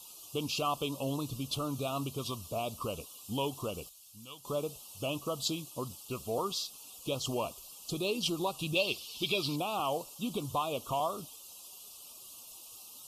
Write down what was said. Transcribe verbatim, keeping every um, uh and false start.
Been shopping only to be turned down because of bad credit, low credit, no credit, bankruptcy, or divorce? Guess what? Today's your lucky day, because now you can buy a car